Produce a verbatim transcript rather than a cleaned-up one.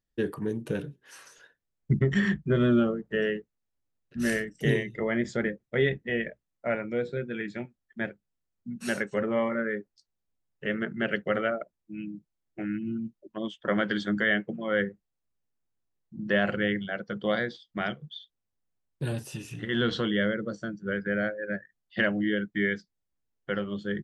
Voy a comentar. No, no, no, que, me, que, que buena historia. Oye, eh, hablando de eso de televisión, me, me recuerdo ahora de, eh, me, me recuerda un- un- unos programas de televisión que habían como de, de arreglar tatuajes malos. Ah, sí, Y sí. lo solía ver bastante, ¿sabes? Era, era, era muy divertido eso, pero no sé,